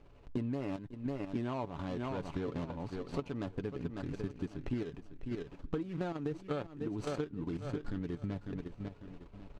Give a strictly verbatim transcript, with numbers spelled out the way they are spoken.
In man, in man, in all the higher terrestrial animals, such a method of increase has disappeared. But even on this earth, it was certainly a primitive method.